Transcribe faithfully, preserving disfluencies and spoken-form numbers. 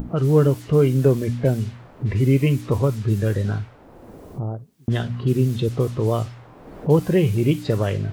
ᱨᱩᱣᱟᱹᱲ ᱚᱠᱛᱚ ᱤᱧ ᱫᱚ ᱢᱤᱫᱴᱟᱝ ᱫᱷᱤᱨᱤ ᱨᱤᱧ ᱛᱚᱦᱚᱫ ᱵᱷᱤᱸᱫᱟᱹᱲᱮᱱᱟ ᱟᱨ ᱤᱧᱟᱹᱜ ᱠᱤᱨᱤᱧ ᱡᱚᱛᱚ ᱛᱚᱣᱟ ᱚᱛ ᱨᱮ ᱦᱤᱨᱤᱡ ᱪᱟᱵᱟᱭᱮᱱᱟ।